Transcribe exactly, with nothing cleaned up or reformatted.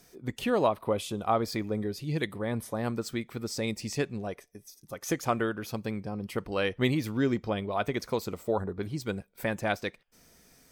The Kirilloff question obviously lingers. He hit a grand slam this week for the Saints. He's hitting like it's, it's like six hundred or something down in triple A. I mean, he's really playing well. I think it's closer to four hundred, but he's been fantastic.